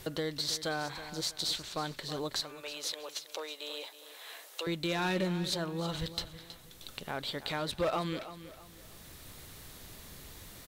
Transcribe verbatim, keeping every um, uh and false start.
But they're just, uh, just, just for fun, because it looks amazing with three D. three D items, I love it. Get out of here, cows. But, um...